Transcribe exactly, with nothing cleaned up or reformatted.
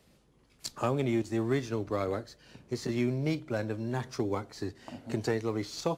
I'm going to use the original Bry wax. It's a unique blend of natural waxes. Mm-hmm. Contains lovely soft